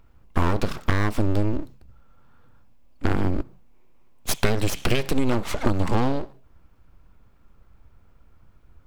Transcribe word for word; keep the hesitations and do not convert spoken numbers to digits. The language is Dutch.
oudere avonden uh, speelde spreken nu nog een rol?